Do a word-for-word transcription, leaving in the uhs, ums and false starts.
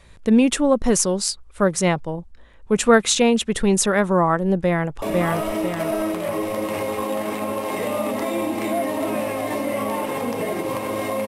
The mutual epistles, for example, which were exchanged between Sir Everard and the Baron of Baron of Baron.